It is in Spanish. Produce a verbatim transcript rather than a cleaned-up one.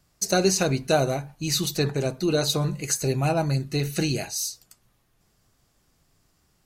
Está deshabitada y sus temperaturas son extremadamente frías.